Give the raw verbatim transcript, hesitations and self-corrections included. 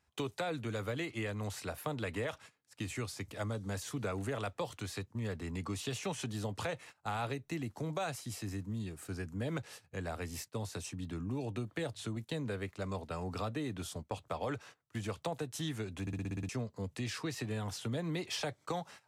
totale de la vallée et annonce la fin de la guerre. Ce qui est sûr, c'est qu'Ahmad Massoud a ouvert la porte cette nuit à des négociations, se disant prêt à arrêter les combats si ses ennemis faisaient de même. La résistance a subi de lourdes pertes ce week-end avec la mort d'un haut gradé et de son porte-parole. Plusieurs tentatives de négociation ont échoué ces dernières semaines, mais chaque camp